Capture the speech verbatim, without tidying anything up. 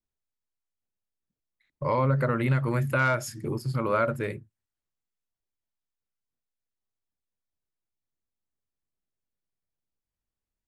Hola Carolina, ¿cómo estás? Qué gusto saludarte.